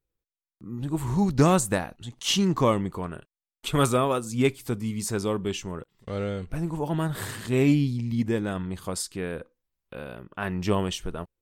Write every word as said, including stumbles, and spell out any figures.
میگفت who does that؟ کی این کار میکنه که مثلا از یک تا دویست هزار بشموره. آره. بعد میگفت آقا من خیلی دلم میخواست که انجامش بدم.